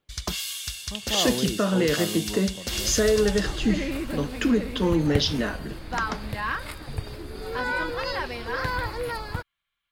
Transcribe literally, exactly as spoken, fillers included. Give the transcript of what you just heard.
Ceux qui parlaient et répétaient ça et la vertu dans tous les tons imaginables.